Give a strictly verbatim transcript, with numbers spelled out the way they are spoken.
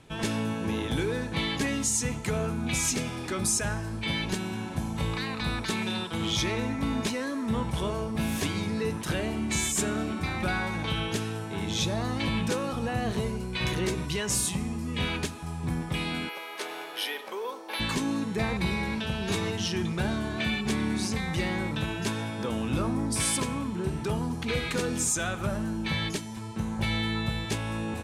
Mais le P c'est comme ci, comme ça. J'aime bien mon profil est très sympa. Et j'adore la récré bien sûr. J'ai beaucoup d'amis et je m'amuse bien. Dans l'ensemble donc l'école ça va.